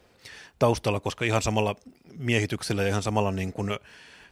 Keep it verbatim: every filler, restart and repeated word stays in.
taustalla, koska ihan samalla miehityksellä ja ihan samalla niin kuin